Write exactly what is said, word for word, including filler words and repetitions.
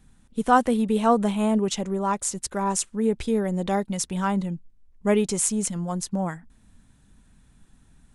He thought that he beheld the hand which had relaxed its grasp reappear in the darkness behind him, ready to seize him once more.